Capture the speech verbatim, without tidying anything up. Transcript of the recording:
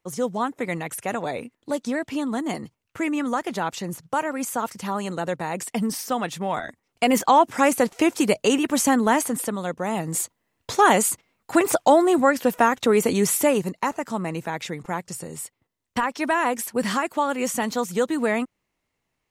you'll want for your next getaway, like European linen, premium luggage options, buttery soft Italian leather bags, and so much more. And is all priced at fifty to eighty percent less than similar brands. Plus, Quince only works with factories that use safe and ethical manufacturing practices. Pack your bags with high-quality essentials you'll be wearing.